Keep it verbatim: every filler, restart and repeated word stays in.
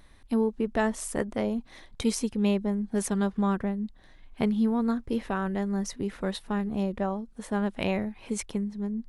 It will be best, said they, to seek Mabon, the son of Modron, and he will not be found unless we first find Eadbald, the son of Aer, his kinsman.